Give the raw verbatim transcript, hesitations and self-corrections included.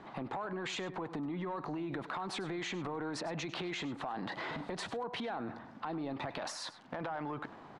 in partnership with the New York League of Conservation Voters Education Fund. It's four p m I'm Ian Peckus. And I'm Luke.